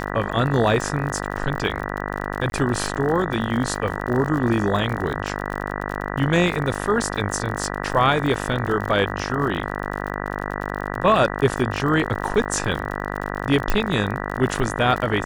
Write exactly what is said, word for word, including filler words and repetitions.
of unlicensed printing and to restore the use of orderly language. You may, in the first instance, try the offender by a jury. But if the jury acquits him, the opinion, which was that of a